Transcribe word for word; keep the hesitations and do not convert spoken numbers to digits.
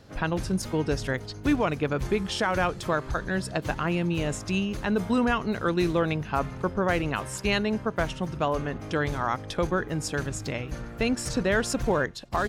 Pendleton School District. We want to give a big shout out to our partners at the I M E S D and the Blue Mountain Early Learning Hub for providing outstanding professional development during our October In-Service Day. Thanks to their support, our